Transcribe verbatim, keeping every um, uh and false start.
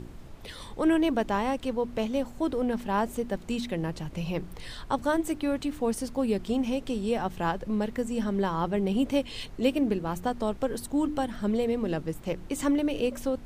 उन्होंने बताया कि वो पहले खुद उन अफराद से तफ्तीश करना चाहते हैं। अफगान सिक्योरिटी फोर्सेस को यकीन है कि ये अफराद मरकजी हमला आवर नहीं थे, लेकिन बिलवास्ता तौर पर स्कूल पर हमले में मुलव्विस थे। इस हमले में एक सौ